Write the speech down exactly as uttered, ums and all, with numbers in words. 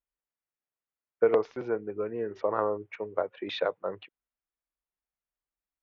به راستی زندگانی انسان هم همچون قطره‌ای شبنم که